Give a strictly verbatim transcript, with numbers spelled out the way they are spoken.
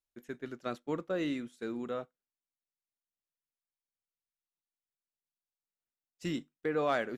se teletransporta y usted dura. Sí, pero a ver,